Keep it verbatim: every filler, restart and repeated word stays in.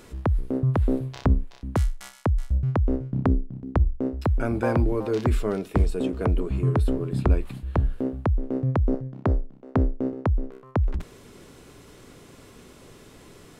And then what well, the different things that you can do here as well is like